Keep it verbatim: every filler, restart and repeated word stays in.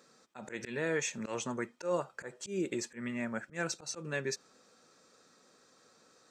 Определяющим должно быть то, какие из применяемых мер способны обеспечить